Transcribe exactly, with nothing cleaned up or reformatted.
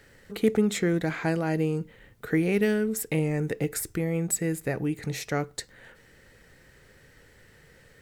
keeping true to highlighting creatives and the experiences that we construct.